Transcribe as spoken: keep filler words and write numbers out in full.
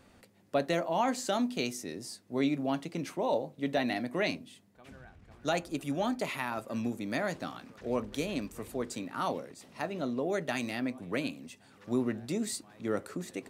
But there are some cases where you'd want to control your dynamic range. Like if you want to have a movie marathon or game for fourteen hours, having a lower dynamic range will reduce your acoustic